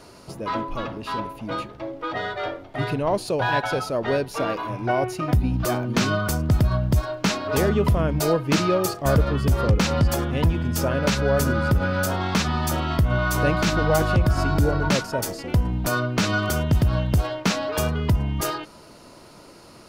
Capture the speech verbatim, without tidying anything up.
that we publish in the future. You can also access our website at law t v dot me. There you'll find more videos, articles, and photos, and you can sign up for our newsletter. Thank you for watching. See you on the next episode.